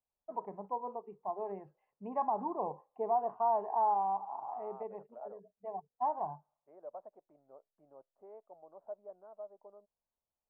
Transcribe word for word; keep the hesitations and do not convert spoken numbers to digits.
porque no todos los dictadores. Mira Maduro, que va a dejar a, a ah, pero Venezuela claro. devastada. Sí, lo que pasa es que Pino- Pinochet, como no sabía nada de economía,